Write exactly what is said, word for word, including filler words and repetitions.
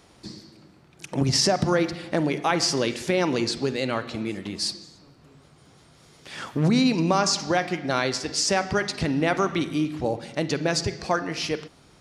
We separate and we isolate families within our communities. We must recognize that separate can never be equal, and domestic partnership